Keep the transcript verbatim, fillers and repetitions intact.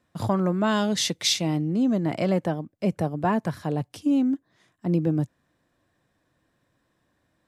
נכון לומר שכשאני מנהלת את ארבעת החלקים, אני במצב